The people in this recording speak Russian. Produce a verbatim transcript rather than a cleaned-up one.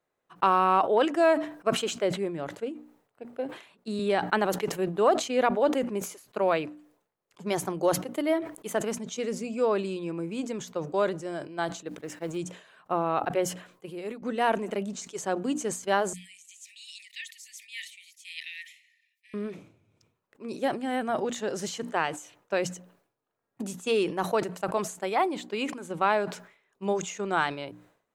А Ольга вообще считает ее мертвой, как бы, и она воспитывает дочь и работает медсестрой в местном госпитале. И, соответственно, через ее линию мы видим, что в городе начали происходить э, опять такие регулярные трагические события, связанные с детьми, не то что со смертью детей, а... Я, мне, наверное, лучше засчитать. То есть детей находят в таком состоянии, что их называют молчунами.